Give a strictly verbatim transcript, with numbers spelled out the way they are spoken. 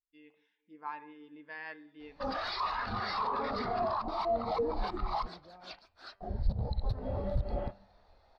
i, i vari livelli. E